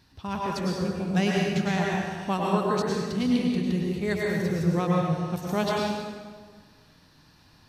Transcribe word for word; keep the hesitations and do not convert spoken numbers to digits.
Pockets where people make and trap while workers continue to dig carefully through the rubble of crushed